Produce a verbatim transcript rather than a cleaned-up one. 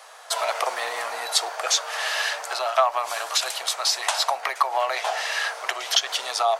Jsme neproměnili nic, soupeř zahrál velmi dobře, tím jsme si zkomplikovali v druhé třetině zápas.